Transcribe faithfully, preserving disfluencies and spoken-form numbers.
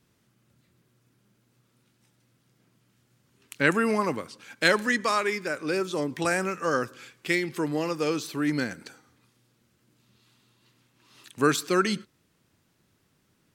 Every one of us. Everybody that lives on planet Earth came from one of those three men. Verse thirty.